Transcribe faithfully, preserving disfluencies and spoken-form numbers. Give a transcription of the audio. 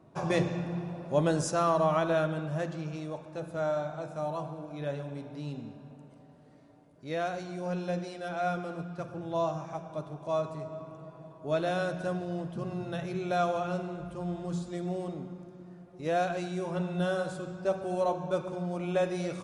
وصحبه ومن سار على منهجه واقتفى أثره إلى يوم الدين. يا أيها الذين آمنوا اتقوا الله حق تقاته ولا تموتن إلا وأنتم مسلمون. يا أيها الناس اتقوا ربكم الذي